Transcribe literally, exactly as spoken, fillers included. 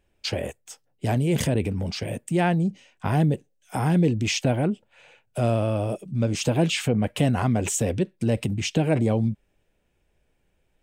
منشآت. يعني ايه خارج المنشآت؟ يعني عامل عامل بيشتغل آه ما بيشتغلش في مكان عمل ثابت، لكن بيشتغل يوم